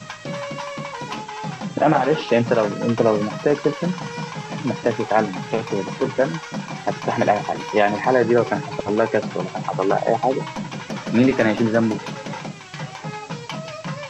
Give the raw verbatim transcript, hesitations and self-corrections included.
لا معلش، انت لو انت لو محتاج ترسم، محتاج تتعلم، محتاج تبقى دكتور فن، هتستحمل اي حاجه. يعني الحلقه دي لو كان حصل لها كسر ولا كان حصل لها اي حاجه، مين اللي كان هيشيل ذنبه؟